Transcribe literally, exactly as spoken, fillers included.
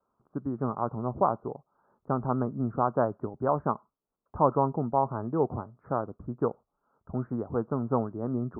自闭症儿童的画作，将它们印刷在酒标上。套装共包含六款赤耳的啤酒，同时也会赠送联名主